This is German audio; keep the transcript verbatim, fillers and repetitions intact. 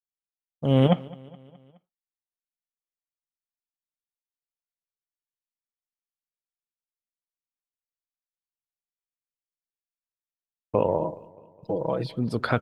Mhm. Boah, boah, ich bin so kacke